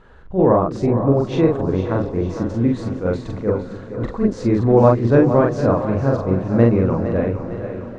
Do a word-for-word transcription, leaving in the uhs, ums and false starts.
Horat seemed more cheerful than he has been since Lucy first took ill, and Quincy is more like his own bright self than he has been for many a long day.